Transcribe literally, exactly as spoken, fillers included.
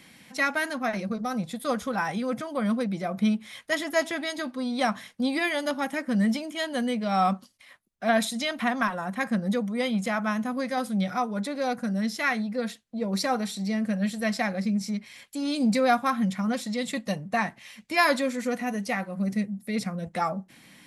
加班的话也会帮你去做出来，因为中国人会比较拼，但是在这边就不一样，你约人的话，他可能今天的那个呃时间排满了，他可能就不愿意加班，他会告诉你啊，我这个可能下一个有效的时间可能是在下个星期。第一，你就要花很长的时间去等待；第二，就是说它的价格会非非常的高。